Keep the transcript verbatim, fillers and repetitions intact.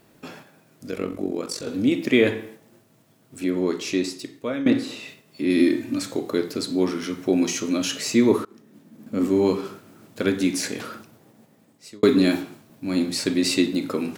дорогого отца Дмитрия, в его честь и память, и насколько это с Божьей же помощью в наших силах, в его традициях. Сегодня моим собеседником